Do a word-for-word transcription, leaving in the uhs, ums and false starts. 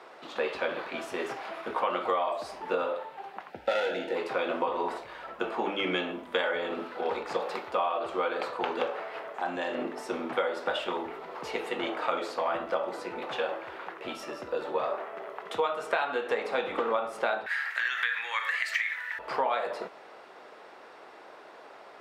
Daytona pieces, the chronographs, the early Daytona models, the Paul Newman variant or exotic dial as Rolex called it, and then some very special Tiffany co-sign double signature pieces as well. To understand the Daytona, you've got to understand a little bit more of the history prior to